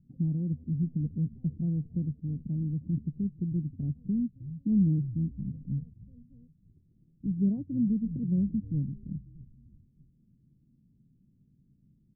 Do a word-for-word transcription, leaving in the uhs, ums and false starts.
народов и жителей островов Торресового пролива Конституции будет простым, но мощным актом. Избирателям будет предложено следующее.